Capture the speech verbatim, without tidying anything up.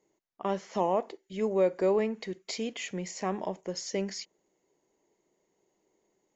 I thought you were going to teach me some of the things